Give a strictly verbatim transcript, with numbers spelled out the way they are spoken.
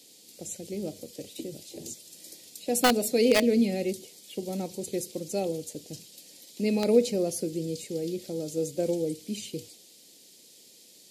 Посолила, поперчила сейчас. Сейчас надо своей Алене говорить, чтобы она после спортзала вот это не морочила собі нічого, а їхала за здоровою пищей.